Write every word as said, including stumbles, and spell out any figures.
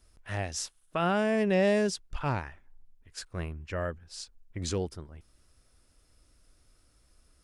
"As fine as pie," exclaimed Jarvis exultantly.